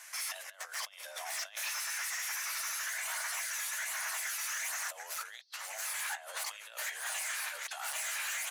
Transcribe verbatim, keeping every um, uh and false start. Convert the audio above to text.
and never cleaned, I don't think. No worries, we'll have it cleaned up here in no time.